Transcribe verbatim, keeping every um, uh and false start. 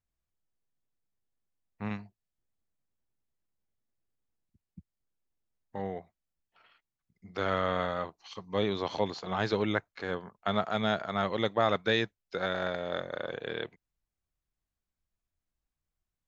مم. اوه، ده خ- بايظه خالص. انا عايز اقول لك، آه، انا انا انا هقول لك بقى على بدايه. آه،